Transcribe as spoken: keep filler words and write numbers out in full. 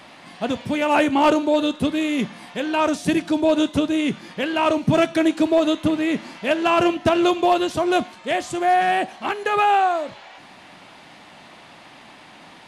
அது புயலாய் மாறும் போது துதி, எல்லாரும் சிரிக்கும் போது துதி, எல்லாரும் புறக்கணிக்கும் போது துதி, எல்லாரும் தள்ளும் போது சொல்லு, இயேசுவே ஆண்டவர்.